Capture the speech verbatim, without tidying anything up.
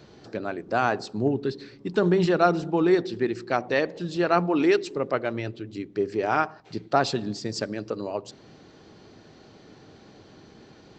penalidades, multas, e também gerar os boletos, verificar débitos e gerar boletos para pagamento de P V A, de taxa de licenciamento anual de